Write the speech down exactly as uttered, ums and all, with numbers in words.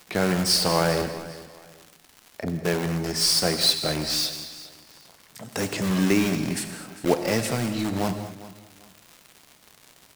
go inside and they're in this safe space. They can leave whatever you want